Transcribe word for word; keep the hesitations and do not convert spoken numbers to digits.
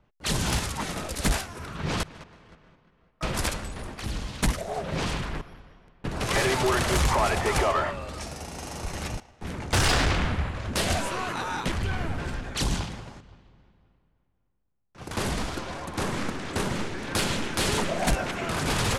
Enemy mortar team spotted. Take cover.